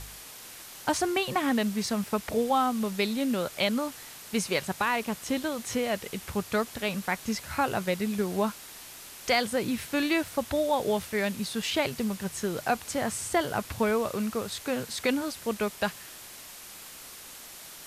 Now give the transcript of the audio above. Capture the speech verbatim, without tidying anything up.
Og så mener han, at vi som forbrugere må vælge noget andet, hvis vi altså bare ikke har tillid til, at et produkt rent faktisk holder, hvad det lover. Det er altså ifølge forbrugerordføreren i Socialdemokratiet op til os selv at prøve at undgå skøn- skønhedsprodukter,